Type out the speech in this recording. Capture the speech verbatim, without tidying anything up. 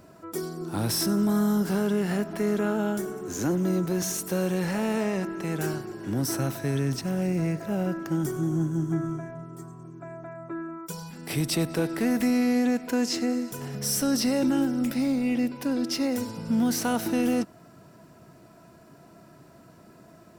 आसमां घर है तेरा, ज़मीं बिस्तर है तेरा, मुसाफिर जाएगा कहाँ। खींचे तकदीर तुझे, सुझे ना भीड़ तुझे, मुसाफिर